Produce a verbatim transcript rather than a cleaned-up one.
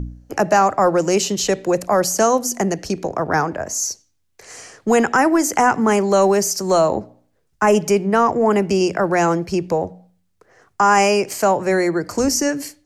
about our relationship with ourselves and the people around us. When I was at my lowest low, I did not want to be around people. I felt very reclusive.